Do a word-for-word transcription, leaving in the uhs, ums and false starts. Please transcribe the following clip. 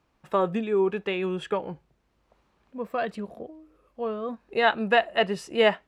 faret vild i otte dage ude i skoven. Hvorfor er de røde? Ja, men hvad er det? Ja,